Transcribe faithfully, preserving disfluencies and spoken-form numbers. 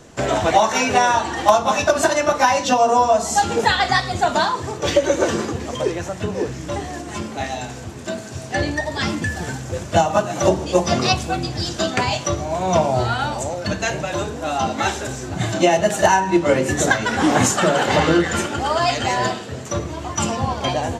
Okay na. O, pakita mo sa kanya pagkain, Choros. Sabi sa akin lahat yung sabaw. Kapaligas ang tuhod. Kaya... Galing mo kumain, di ba? Dapat tuk-tuk. An expert in eating, right? Oh. Wow. But that balloon, uh, muscles. Yeah, that's the Angry Birds inside. Oh my God.